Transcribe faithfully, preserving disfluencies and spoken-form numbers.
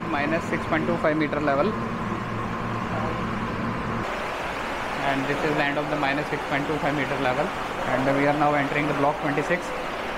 minus six point two five meter level, and this is the end of the minus six point two five meter level, and we are now entering the block twenty-six.